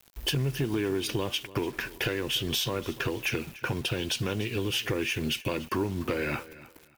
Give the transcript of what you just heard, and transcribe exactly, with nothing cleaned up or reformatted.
Timothy Leary's last book, Chaos and Cyberculture, contains many illustrations by Brummbaer.